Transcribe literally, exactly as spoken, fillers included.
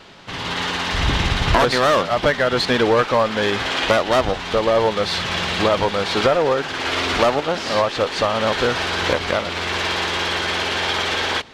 On your own. I think I just need to work on the that level, the levelness, levelness. Is that a word? Levelness. I watch that sign out there. Yeah, got it.